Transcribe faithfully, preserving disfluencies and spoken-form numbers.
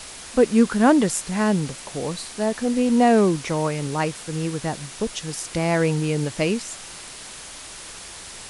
But you can understand, of course, there can be no joy in life for me with that butcher staring me in the face.